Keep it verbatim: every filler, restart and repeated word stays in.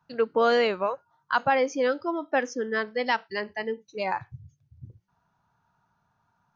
El grupo Devo aparecieron como personal de la planta nuclear.